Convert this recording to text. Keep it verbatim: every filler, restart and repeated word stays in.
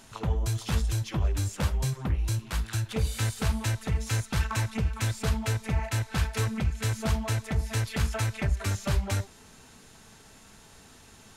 clothes, just enjoy the summer breeze. Give you some more this, I give you some more that. The reason someone this is just I guess cause someone